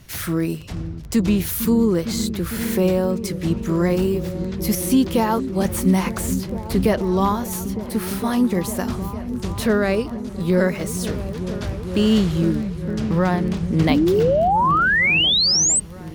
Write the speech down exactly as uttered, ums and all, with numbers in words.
Free. To be foolish, to fail, to be brave, to seek out what's next, to get lost, to find yourself, to write your history. Be you. Run Nike.